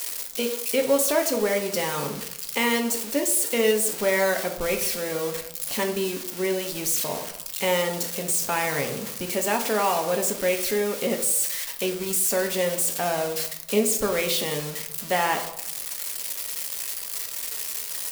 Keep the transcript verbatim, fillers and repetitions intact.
it, it will start to wear you down. And this is where a breakthrough can be really useful and inspiring, because after all, what is a breakthrough? It's a resurgence of inspiration that